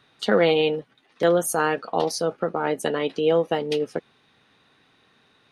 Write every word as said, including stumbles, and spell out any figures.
terrain, De La Salle also provides an ideal venue for